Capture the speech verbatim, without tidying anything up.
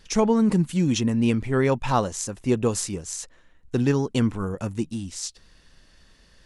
Trouble and confusion in the imperial palace of Theodosius, the little emperor of the East.